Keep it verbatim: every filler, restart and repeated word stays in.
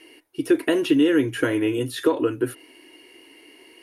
He took engineering training in Scotland before